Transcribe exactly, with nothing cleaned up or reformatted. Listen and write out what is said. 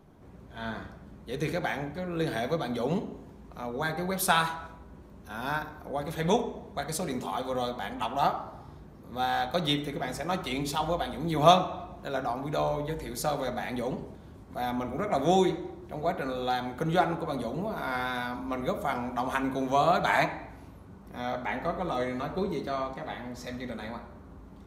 À, vậy thì các bạn cứ liên hệ với bạn Dũng à, qua cái website, à, qua cái Facebook, qua cái số điện thoại vừa rồi bạn đọc đó. Và có dịp thì các bạn sẽ nói chuyện sâu với bạn Dũng nhiều hơn. Đây là đoạn video giới thiệu sơ về bạn Dũng. Và mình cũng rất là vui trong quá trình làm kinh doanh của bạn Dũng, à, mình góp phần đồng hành cùng với bạn. À, bạn có cái lời nói cuối gì cho các bạn xem chương trình này không ạ?